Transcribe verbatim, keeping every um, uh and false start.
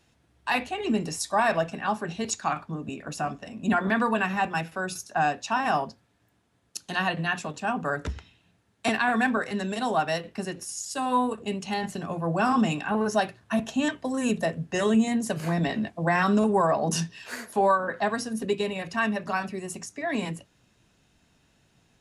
I can't even describe like an Alfred Hitchcock movie or something. You know, I remember when I had my first uh, child and I had a natural childbirth, and I remember in the middle of it, because it's so intense and overwhelming, I was like, I can't believe that billions of women around the world for ever since the beginning of time have gone through this experience.